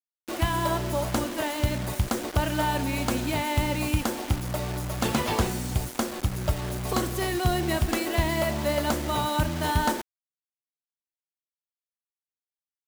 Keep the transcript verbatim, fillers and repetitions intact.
Capo potrebbe parlarmi di ieri, forse lui mi aprirebbe la porta.